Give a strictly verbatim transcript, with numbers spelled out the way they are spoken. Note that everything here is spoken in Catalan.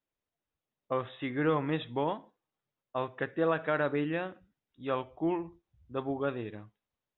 El cigró més bo, el que té la cara vella i el cul de bugadera.